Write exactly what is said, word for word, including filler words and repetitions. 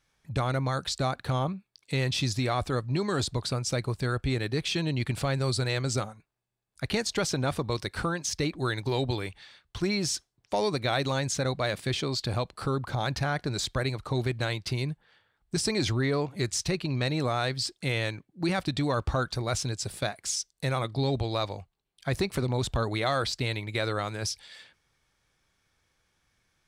donna marks dot com, and she's the author of numerous books on psychotherapy and addiction, and you can find those on Amazon. I can't stress enough about the current state we're in globally. Please follow the guidelines set out by officials to help curb contact and the spreading of COVID nineteen. This thing is real, it's taking many lives, and we have to do our part to lessen its effects, and on a global level. I think for the most part we are standing together on this.